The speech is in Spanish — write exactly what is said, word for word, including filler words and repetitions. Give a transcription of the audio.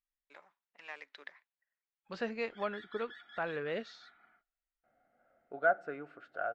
en la lectura. Vos sabés que, bueno, yo creo tal vez... O gato saiu frustrado.